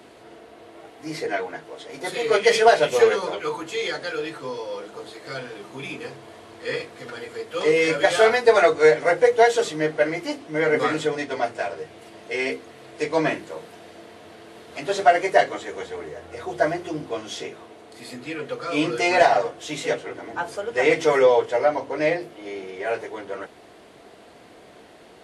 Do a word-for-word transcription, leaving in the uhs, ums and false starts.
dicen algunas cosas. Y te explico sí, en qué se basa todo esto. Yo lo escuché y acá lo dijo el concejal Julina, ¿eh? que manifestó... Eh, que había... Casualmente, bueno, respecto a eso, si me permitís, me voy a referir bueno. un segundito más tarde. Eh, te comento. Entonces, ¿para qué está el Consejo de Seguridad? Es justamente un consejo. ¿Se sintieron tocados? Integrado, sí, sí, absolutamente. absolutamente. De hecho, lo charlamos con él y ahora te cuento.